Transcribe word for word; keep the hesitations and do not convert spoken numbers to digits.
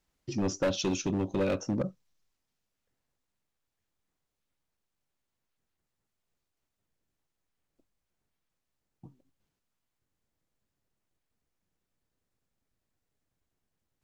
Nasıl ders çalışıyordun okul hayatında?